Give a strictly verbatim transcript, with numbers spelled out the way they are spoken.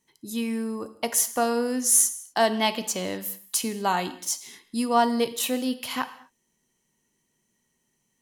You expose a negative to light, you are literally cap